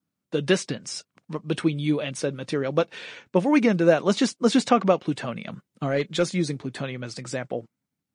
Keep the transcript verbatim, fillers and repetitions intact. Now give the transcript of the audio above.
the distance between you and said material. But before we get into that, let's just, let's just talk about plutonium. All right. Just using plutonium as an example.